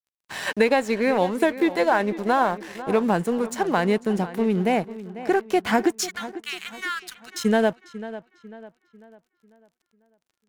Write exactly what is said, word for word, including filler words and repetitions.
'내가 지금 엄살필 때가 아니구나.' 이런 반성도 참 많이 했던 작품인데 그렇게 다그치던 게 일 년 정도 지나다